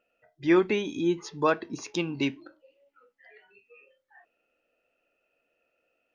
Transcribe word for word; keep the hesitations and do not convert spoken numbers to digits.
Beauty is but skin deep.